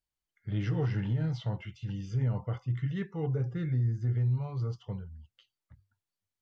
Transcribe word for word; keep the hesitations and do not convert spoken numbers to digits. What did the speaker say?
Les jours juliens sont utilisés en particulier pour dater les événements astronomiques.